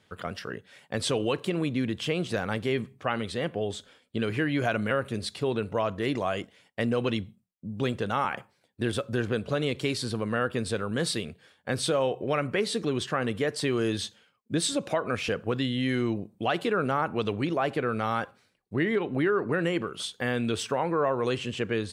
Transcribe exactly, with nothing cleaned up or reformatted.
our country. And so what can we do to change that? And I gave prime examples. You know, here you had Americans killed in broad daylight and nobody blinked an eye. There's there's been plenty of cases of Americans that are missing. And so what I'm basically was trying to get to is this is a partnership, whether you like it or not, whether we like it or not. We're, we're, we're neighbors, and the stronger our relationship is,